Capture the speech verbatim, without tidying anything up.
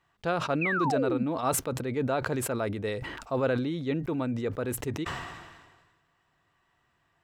ಹನ್ನೊಂದು ಜನರನ್ನು ಆಸ್ಪತ್ರೆಗೆ ದಾಖಲಿಸಲಾಗಿದೆ. ಅವರಲ್ಲಿ ಎಂಟು ಮಂದಿಯ ಪರಿಸ್ಥಿತಿ